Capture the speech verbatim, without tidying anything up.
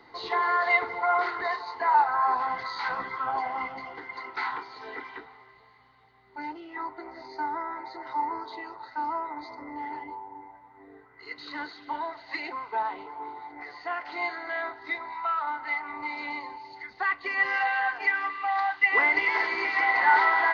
shining from the stars above. When he opens his arms and holds you close tonight, it just won't feel right. Cause I can love you more than this. Cause I can love you more than when he leaves it all.